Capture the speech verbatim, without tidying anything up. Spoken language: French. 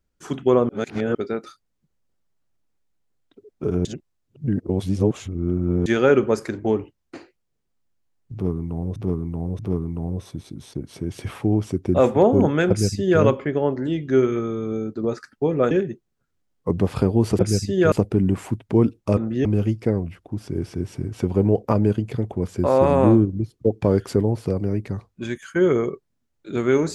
Football américain, peut-être. Euh, en se disant, je, Je dirais le basketball. ben non, ben non, ben non, c'est c'est- c'est- c'est- c'est faux, c'était le Ah bon, football même s'il y a la américain. plus grande ligue euh, de basketball, la N B A, Ah bah frérot, ça même s'appelle s'il y a ça s'appelle le football la N B A. américain. Du coup, c'est c'est- c'est- c'est vraiment américain, quoi. C'est c'est Ah, le, le sport par excellence américain. j'ai cru, euh, j'avais aussi